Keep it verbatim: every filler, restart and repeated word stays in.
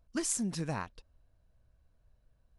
Listen to that.